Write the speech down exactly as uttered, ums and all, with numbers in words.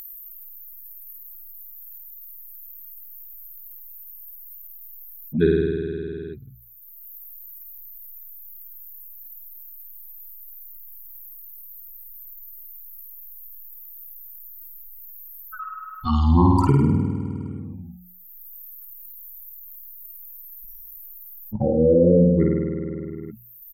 네. 아 그래요? 어 네.